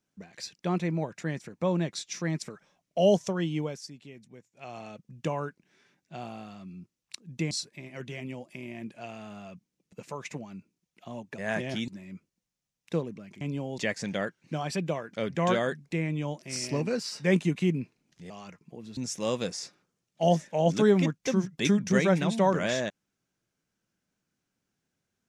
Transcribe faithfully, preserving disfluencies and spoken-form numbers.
backs. Dante Moore, transfer. Bo Nix, transfer. All three U S C kids with uh, Dart, um, Dan, or Daniel, and uh, the first one. Oh, God. Yeah, yeah. Keith. Name. Totally blanking. Daniel. Jackson Dart. No, I said Dart. Oh, Dart. Dart. Daniel, and... Slovis? Thank you, Keaton. Yeah. God. What was this? Slovis. All, all three Look of them were true, true, true freshman starters. Bread.